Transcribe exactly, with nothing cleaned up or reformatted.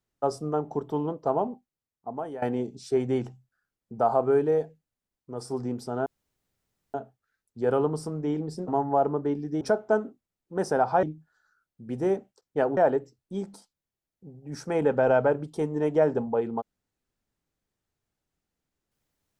Aslında kurtuldun tamam ama yani şey değil. Daha böyle nasıl diyeyim sana, yaralı mısın değil misin? Aman var mı belli değil. Uçaktan mesela hayır. Bir de ya hayal et, ilk düşmeyle beraber bir kendine geldin bayılma.